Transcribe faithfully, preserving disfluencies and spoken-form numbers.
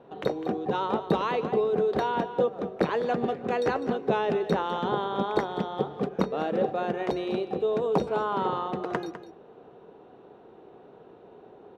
खुदा पाए खुदा तो कलम कलम करता बरबरने तो साम